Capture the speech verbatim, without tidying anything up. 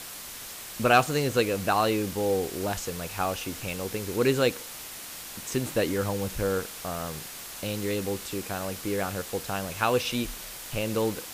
But I also think it's like a valuable lesson, like how she's handled things. What is like, since that you're home with her, um, and you're able to kind of like be around her full time, like how has she handled